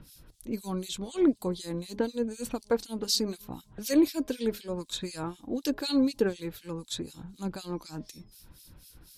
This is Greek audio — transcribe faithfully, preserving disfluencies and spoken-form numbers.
οι γονείς μου, όλη η οικογένεια ήταν ότι δεν θα πέφτουν από τα σύννεφα. Δεν είχα τρελή φιλοδοξία, ούτε καν μη τρελή φιλοδοξία να κάνω κάτι.